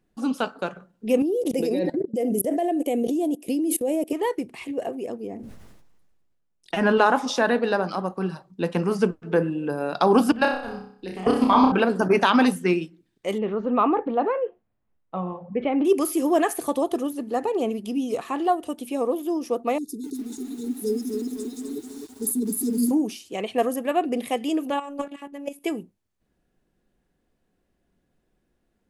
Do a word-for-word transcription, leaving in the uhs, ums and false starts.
رز مسكر جميل، ده جميل بجد. جدا، بالذات بقى لما تعمليه يعني كريمي شويه كده بيبقى حلو قوي قوي يعني. انا اللي اعرفه الشعريه باللبن اه باكلها، لكن رز بال او رز بلبن، لكن رز معمر باللبن ده بيتعمل ازاي؟ الرز المعمر باللبن اه بتعمليه، بصي هو نفس خطوات الرز بلبن، يعني بتجيبي حله وتحطي فيها رز وشويه ميه وتسيبيه تغلي شويه بعدين تزودي عليه ملح وفلفل، بس ما بتسيبيهوش، يعني احنا الرز بلبن بنخليه نفضل على النار لحد ما يستوي.